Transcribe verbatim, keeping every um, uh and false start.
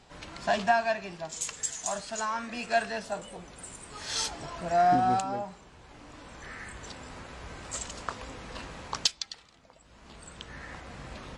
सजदा करके इनका और सलाम भी कर दे सबको।